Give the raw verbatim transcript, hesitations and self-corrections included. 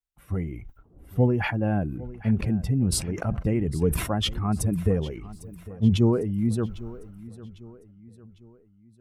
Free, fully halal, and continuously updated with fresh content daily. Enjoy a user